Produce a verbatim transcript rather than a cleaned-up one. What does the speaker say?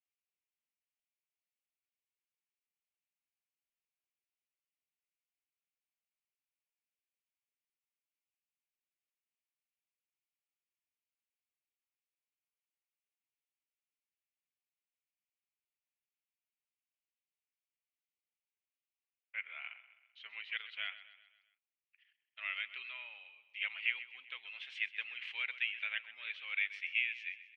¿Verdad? Eso es muy cierto. O sea, normalmente uno, digamos, llega a un punto que uno se siente muy fuerte y trata como de sobreexigirse.